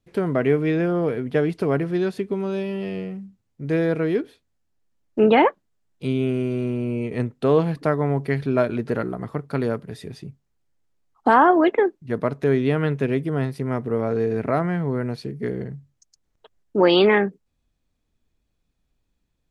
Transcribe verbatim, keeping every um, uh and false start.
visto en varios videos, eh, ya he visto varios videos así como de, de reviews. ¿Ya? Y en todos está como que es la literal, la mejor calidad-precio, sí. Ah, bueno. Y aparte hoy día me enteré que más encima a prueba de derrames, bueno, así que Buena.